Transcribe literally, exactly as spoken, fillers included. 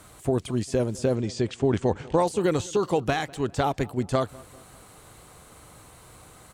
four three seven, seven six four four. We're also going to circle back to a topic we talked